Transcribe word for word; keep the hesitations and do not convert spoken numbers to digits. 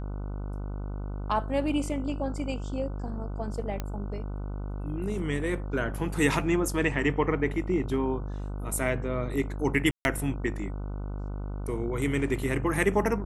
आपने अभी रिसेंटली कौन सी देखी है, कहाँ कौन से प्लेटफॉर्म पे? नहीं मेरे प्लेटफॉर्म तो याद नहीं, बस मैंने हैरी पॉटर देखी थी जो शायद एक ओटीटी प्लेटफॉर्म पे थी, तो वही मैंने देखी। Harry Potter Harry Potter